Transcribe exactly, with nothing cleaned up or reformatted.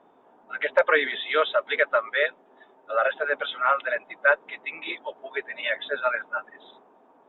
Aquesta prohibició s'aplica també a la resta de personal de l'entitat que tingui o pugui tenir accés a les dades.